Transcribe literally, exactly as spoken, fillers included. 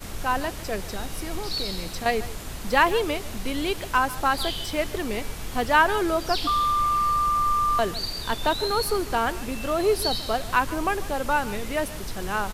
कालक चर्चा सेहो कयने छथि, जाहिमे दिल्लीक आसपासक क्षेत्रमे हजारों लोकक आ तखनो सुल्तान विद्रोही सब पर आक्रमण करबामे व्यस्त छलाह।